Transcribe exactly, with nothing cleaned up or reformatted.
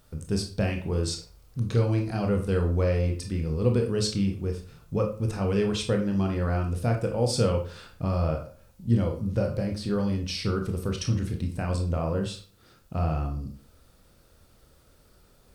This bank was going out of their way to being a little bit risky with what with how they were spreading their money around. The fact that also, uh, you know, that banks, you're only insured for the first two hundred fifty thousand dollars. Um,